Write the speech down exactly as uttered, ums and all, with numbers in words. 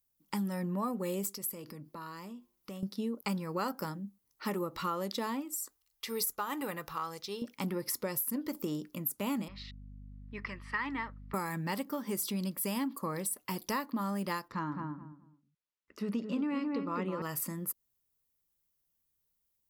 and learn more ways to say goodbye, thank you, and you're welcome, how to apologize, to respond to an apology, and to express sympathy in Spanish, you can sign up for our Medical History and Exam course at doc molly dot com. Through the interactive audio lessons,